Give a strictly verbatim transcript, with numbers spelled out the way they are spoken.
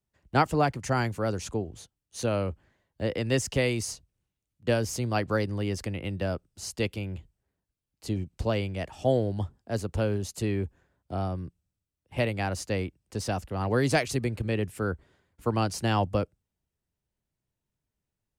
not for lack of trying for other schools. So in this case, does seem like Braden Lee is going to end up sticking to playing at home as opposed to um, heading out of state to South Carolina, where he's actually been committed for, for months now. But